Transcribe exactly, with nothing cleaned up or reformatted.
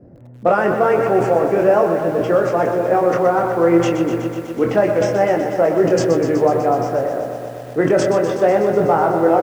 But I'm thankful for good elders in the church, like the elders where I preach, who would take a stand and say, we're just going to do what God says. We're just going to stand with the Bible. We're not